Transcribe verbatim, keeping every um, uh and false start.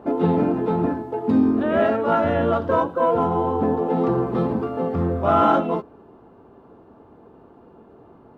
Eva è l'altro colore.